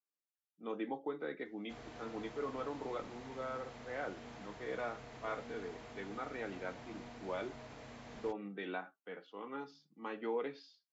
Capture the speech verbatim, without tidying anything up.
nos dimos cuenta de que Juní- San Junípero no era un lugar, un lugar real, sino que era parte de, de una realidad virtual donde las personas mayores